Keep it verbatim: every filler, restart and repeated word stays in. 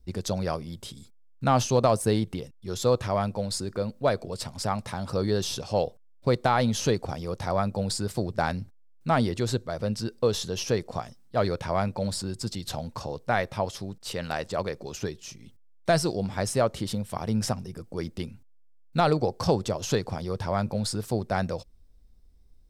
一个重要议题。那说到这一点，有时候台湾公司跟外国厂商谈合约的时候，会答应税款由台湾公司负担，那也就是 百分之二十 的税款要由台湾公司自己从口袋掏出钱来交给国税局。但是我们还是要提醒法令上的一个规定，那如果扣缴税款由台湾公司负担的